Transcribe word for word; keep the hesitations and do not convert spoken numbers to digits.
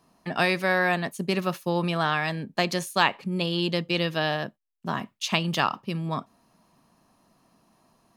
and over, and it's a bit of a formula, and they just like need a bit of a like change up in what